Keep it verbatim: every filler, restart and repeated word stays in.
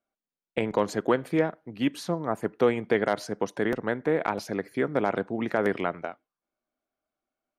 En consecuencia, Gibson aceptó integrarse posteriormente a la selección de la República de Irlanda.